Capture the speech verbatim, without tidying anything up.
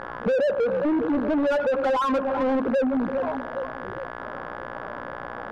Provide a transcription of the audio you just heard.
मेरे एक दिन की दुनिया को कयामत टूट गई।